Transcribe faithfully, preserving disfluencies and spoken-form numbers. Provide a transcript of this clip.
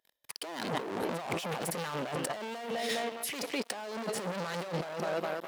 vart som helst i landet eller flytta under tiden man jobbar.